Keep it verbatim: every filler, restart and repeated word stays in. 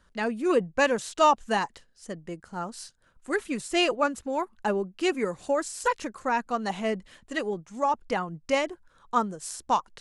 "Now you had better stop that," said Big Klaus, "for if you say it once more, I will give your horse such a crack on the head that it will drop down dead on the spot."